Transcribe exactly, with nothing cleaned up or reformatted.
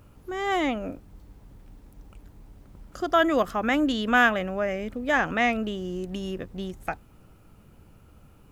แม่งคือตอนอยู่กับเขาแม่งดีมากเลยนะเว้ยทุกอย่างแม่งดีดีแบบดีสัตว์